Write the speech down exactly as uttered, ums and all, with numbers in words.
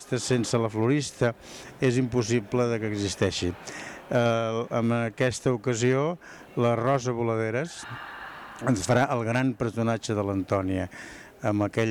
Sense la florista és impossible que existeixi. En aquesta ocasió, la Rosa Boladeres ens farà el gran personatge de l'Antònia, amb aquell